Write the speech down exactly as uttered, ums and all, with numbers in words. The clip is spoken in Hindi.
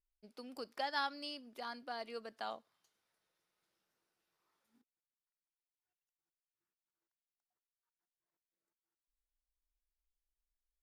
तुम खुद का नाम नहीं जान पा रही हो, बताओ।